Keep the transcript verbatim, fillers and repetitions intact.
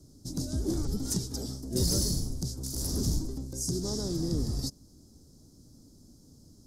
すまないね。